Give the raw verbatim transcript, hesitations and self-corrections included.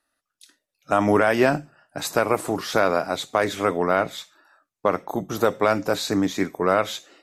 La muralla està reforçada a espais regulars per cubs de plantes semicirculars